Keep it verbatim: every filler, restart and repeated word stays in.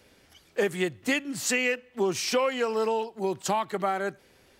If you didn't see it, we'll show you a little. We'll talk about it.